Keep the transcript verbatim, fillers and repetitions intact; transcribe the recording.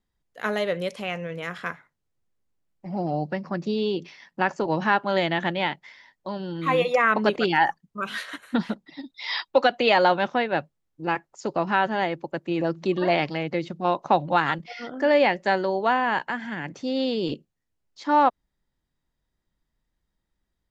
อะไรแบบนี้แทนแบบเนี้ยค่ะโอ้โหเป็นคนที่รักสุขภาพมาเลยนะคะเนี่ยอืมพยายามดีกว่าชปกติอะ อบค่ะ ปกติอะเราไม่ค่อยแบบรักสุขภาพเท่าไหร่ปกติเรากินแหลกเลยโดยเฉพาะของหวานก็เลยอยากจะรู้ว่าอาหารที่ชอบ